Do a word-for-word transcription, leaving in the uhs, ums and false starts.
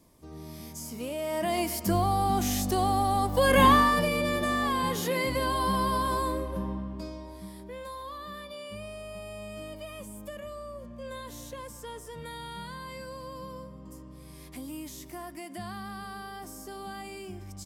С верой в то, что правильно живем, но они весь труд наш осознают, лишь когда своих